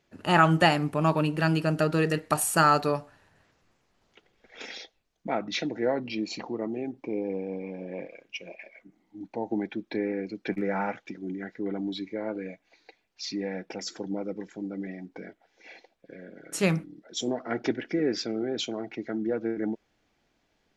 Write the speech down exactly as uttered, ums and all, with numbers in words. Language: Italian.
Era un tempo, no? Con i grandi cantautori del passato. Ma diciamo che oggi sicuramente, eh, cioè, un po' come tutte, tutte le arti, quindi anche quella musicale, si è trasformata profondamente. Eh, Sì, sono, anche perché secondo me sono anche cambiate le